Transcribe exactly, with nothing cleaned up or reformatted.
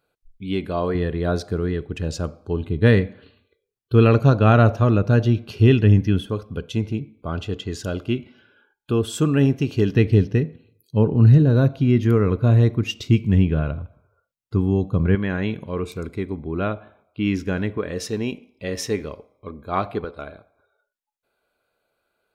یہ گاؤ یا ریاض کرو یا کچھ ایسا بول کے گئے. تو لڑکا گا رہا تھا اور لتا جی کھیل رہی تھی، اس وقت بچی تھیں پانچ یا چھ سال کی، تو سن رہی تھی کھیلتے کھیلتے، اور انہیں لگا کہ یہ جو لڑکا ہے کچھ ٹھیک نہیں گا رہا. تو وہ کمرے میں آئیں اور اس لڑکے کو بولا کہ اس گانے کو ایسے نہیں ایسے گاؤ، اور گا کے بتایا.